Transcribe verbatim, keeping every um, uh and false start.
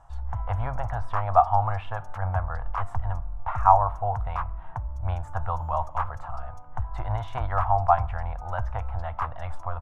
If you've been considering about homeownership, remember, it's an powerful thing, means to build wealth over time. To initiate your home buying journey, let's get connected and explore the